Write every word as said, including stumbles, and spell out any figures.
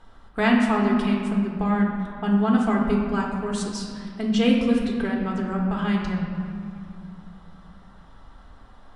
Grandfather came from the barn on one of our big black horses, and Jake lifted grandmother up behind him.